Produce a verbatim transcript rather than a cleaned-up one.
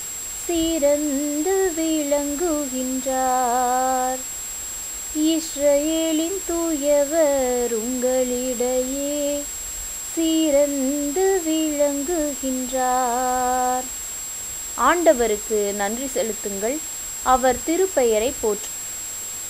சிறந்து விளங்குகின்றார். இஸ்ரவேலின் தூயவர் உங்களிடையே சிறந்து விளங்குகின்றார். ஆண்டவருக்கு நன்றி செலுத்துங்கள், அவர் திருப்பெயரை போற்று.